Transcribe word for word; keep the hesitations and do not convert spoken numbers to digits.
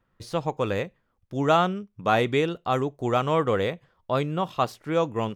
সদস্যসকলে পুৰাণ, বাইবেল আৰু কোৰাণৰ দৰে অন্য শাস্ত্ৰীয় গ্ৰন্থ